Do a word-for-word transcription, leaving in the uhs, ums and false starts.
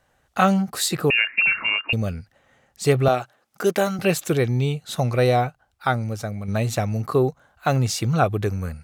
आं खुसिखौ मोन जेब्ला गोदान रेस्टुरेन्टनि संग्राया आं मोजां मोननाय जामुंखौ आंनिसिम लाबोदोंमोन।